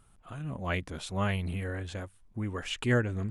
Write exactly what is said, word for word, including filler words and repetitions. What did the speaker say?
I don't like this line here, as if we were scared of them.